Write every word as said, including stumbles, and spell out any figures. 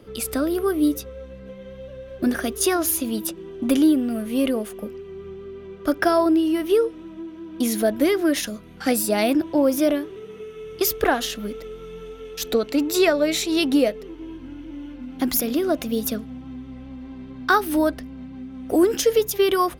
и стал его вить. Он хотел свить длинную веревку. Пока он ее вил, из воды вышел хозяин озера и спрашивает: «Что ты делаешь, Егет?» Абзалил ответил: «А вот, кончу ведь веревку